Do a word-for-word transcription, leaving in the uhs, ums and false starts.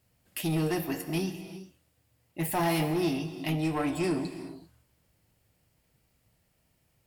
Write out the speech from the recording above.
Can you live with me? If I am me and you are you,